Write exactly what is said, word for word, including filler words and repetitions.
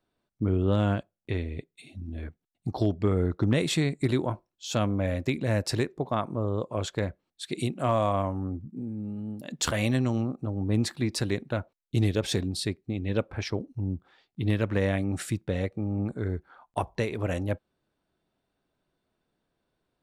møder øh, en, øh, en gruppe gymnasieelever, som er en del af talentprogrammet og skal, skal ind og mm, træne nogle, nogle menneskelige talenter i netop selvindsigten, i netop passionen, i netop læringen, feedbacken, øh, opdage, hvordan jeg